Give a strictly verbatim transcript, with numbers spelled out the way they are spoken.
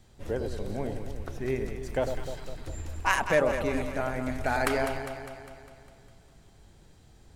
Ustedes son muy sí, escasos. Ah, pero aquí en esta, en esta área